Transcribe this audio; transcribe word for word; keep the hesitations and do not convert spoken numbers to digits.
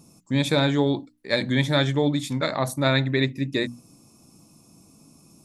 Güneş enerji ol, yani güneş enerjili olduğu için de aslında herhangi bir elektrik gerek